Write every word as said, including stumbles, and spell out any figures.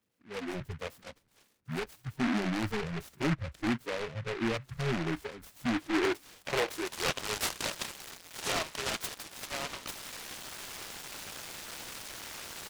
Überlege, dass ab jetzt die Überlegung eines Filmpakets sei aber eher peinlich als zielführend. Aber das wird ja ja, ja.